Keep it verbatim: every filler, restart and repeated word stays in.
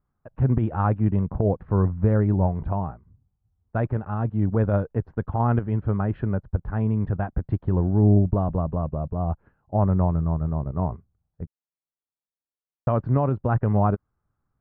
can be argued in court for a very long time. They can argue whether it's the kind of information that's pertaining to that particular rule, blah, blah, blah, blah, blah, on and on and on and on and on. So it's not as black and white.